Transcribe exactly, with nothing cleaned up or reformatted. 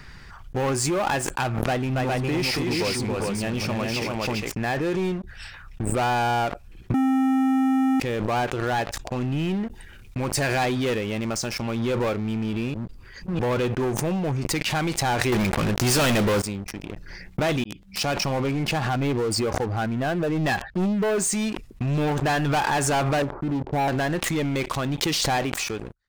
بازی ها از اولین نقطه شروع بازی بازی یعنی شما پوینت ندارین و که باید رد کنین متغیره، یعنی مثلا شما یه بار میمیرین، بار دوم محیط کمی تغییر میکنه. دیزاین بازی اینجوریه. ولی شاید شما بگین که همه بازی ها خب همینن، ولی نه، این بازی مردن و از اول شروع کردن توی مکانیکش تعریف شده.